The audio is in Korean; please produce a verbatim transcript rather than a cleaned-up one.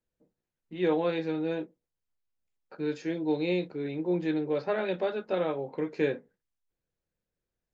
이 영화에서는 그 주인공이 그 인공지능과 사랑에 빠졌다라고 그렇게